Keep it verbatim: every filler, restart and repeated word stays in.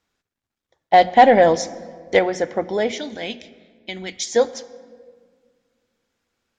At Petterhills there was a proglacial lake in which silt